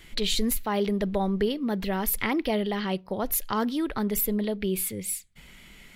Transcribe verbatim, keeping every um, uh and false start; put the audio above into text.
Petitions filed in the Bombay, Madras and Kerala High Courts argued on the similar basis.